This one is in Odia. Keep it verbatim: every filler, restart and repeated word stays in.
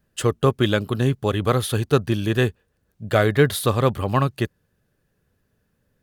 ଛୋଟ ପିଲାଙ୍କୁ ନେଇ ପରିବାର ସହିତ ଦିଲ୍ଲୀରେ ଗାଇଡେଡ୍ ସହର ଭ୍ରମଣ କେ